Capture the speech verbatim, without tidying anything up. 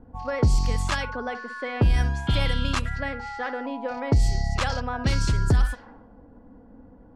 Switch, get psycho like the say I am. Scared of me, you flinch. I don't need your wrenches. Y'all are my mentions. I